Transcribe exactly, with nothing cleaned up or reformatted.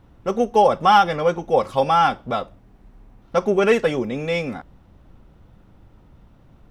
แล้วกูโกรธมากเลยนะเว้ยกูโกรธเขามากแบบแล้วกูก็ได้แต่อยู่นิ่งๆอ่ะ